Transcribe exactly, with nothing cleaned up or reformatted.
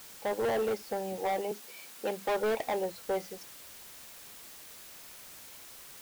caudales son iguales en poder a los jueces